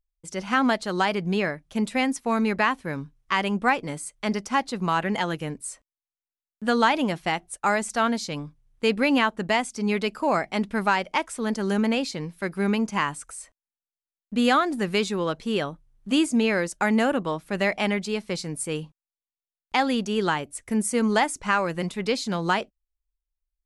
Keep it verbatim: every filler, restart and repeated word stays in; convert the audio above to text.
at how much a lighted mirror can transform your bathroom, adding brightness and a touch of modern elegance. The lighting effects are astonishing. They bring out the best in your decor and provide excellent illumination for grooming tasks. Beyond the visual appeal, these mirrors are notable for their energy efficiency. L E D lights consume less power than traditional light